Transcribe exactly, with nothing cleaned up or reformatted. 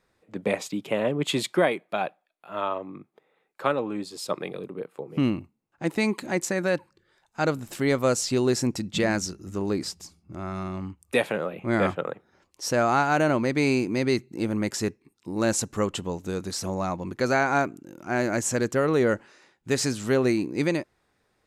the best he can, which is great, but um, kind of loses something a little bit for me. Hmm. I think I'd say that out of the three of us, you listen to jazz the least. Um, definitely, yeah. definitely. So I, I don't know. Maybe maybe it even makes it less approachable, the, this whole album, because I, I I said it earlier. This is really even